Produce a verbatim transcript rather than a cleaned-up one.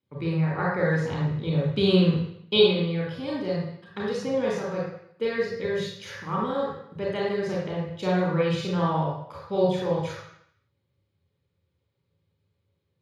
being at Rutgers and, you know, being in and near Camden, I'm just thinking to myself, like, there's there's trauma, but then there's, like, that generational cultural tr